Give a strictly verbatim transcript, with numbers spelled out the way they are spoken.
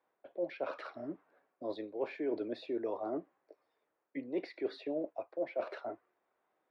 Pontchartrain, dans une brochure de Monsieur Laurin, une excursion à Pontchartrain.